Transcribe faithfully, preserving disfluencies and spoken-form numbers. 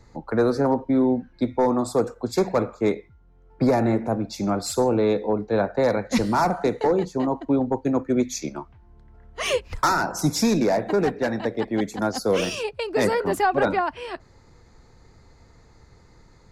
o credo sia un po' più tipo, non so, c'è qualche pianeta vicino al Sole oltre la Terra? C'è Marte e poi c'è uno qui un pochino più vicino. Ah, Sicilia, è quello il pianeta che è più vicino al Sole. In questo ecco, momento siamo proprio